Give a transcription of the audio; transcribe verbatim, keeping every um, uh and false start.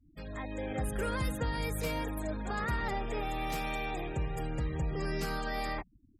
А ты раскрой свое сердце, поверь.